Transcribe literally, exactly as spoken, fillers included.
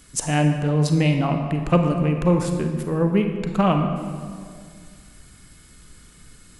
His handbills may not be publicly posted for a week to come.